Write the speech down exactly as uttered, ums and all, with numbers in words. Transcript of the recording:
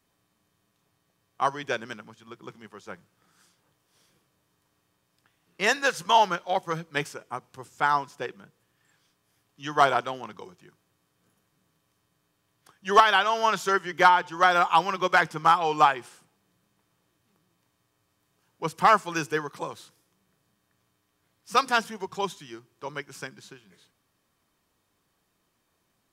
I'll read that in a minute. I want you to look, look at me for a second. In this moment, Orpah makes a, a profound statement. You're right, I don't want to go with you. You're right, I don't want to serve your God. You're right, I, I want to go back to my old life. What's powerful is they were close. Sometimes people close to you don't make the same decisions.